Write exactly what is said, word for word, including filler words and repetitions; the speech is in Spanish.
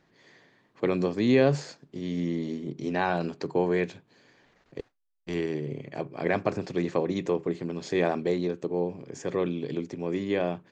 Fueron dos días y, y nada, nos tocó ver eh, a, a gran parte de nuestros reyes favoritos, por ejemplo, no sé, Adam Beyer tocó, cerró el, el último día,